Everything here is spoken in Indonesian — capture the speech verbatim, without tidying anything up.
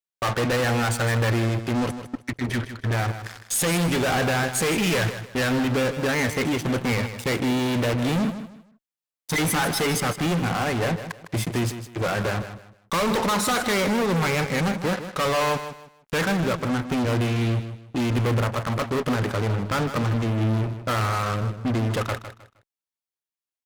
papeda yang asalnya dari timur itu juga ada. Sei juga ada, sei ya, yang dibilangnya sei sebetulnya ya, sei daging, sei, sei sapi, nah ya, di situ juga ada. Kalau untuk rasa kayaknya lumayan enak ya. Kalau saya kan juga pernah tinggal di di, di beberapa tempat dulu, pernah di Kalimantan, pernah di uh, di Jakarta.